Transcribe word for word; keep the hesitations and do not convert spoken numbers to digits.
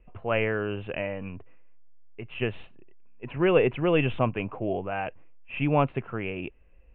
players, and it's just it's really it's really just something cool that she wants to create.